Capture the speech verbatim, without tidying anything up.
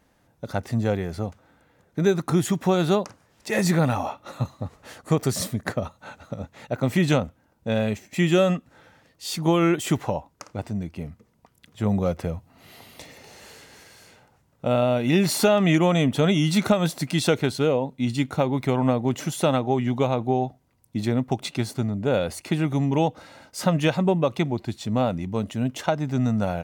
같은 자리에서. 근데 그 슈퍼에서 재즈가 나와. 그거 어떻습니까? 약간 퓨전, 예, 퓨전 시골 슈퍼 같은 느낌. 좋은 것 같아요. 아, 일삼일오 님, 저는 이직하면서 듣기 시작했어요. 이직하고 결혼하고 출산하고 육아하고 이제는 복직해서 듣는데 스케줄 근무로 삼 주에 한 번밖에 못 듣지만 이번 주는 차디 듣는 날